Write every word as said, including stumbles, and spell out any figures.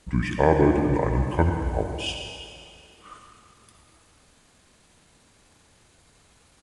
Ich arbeite in einem Krankenhaus.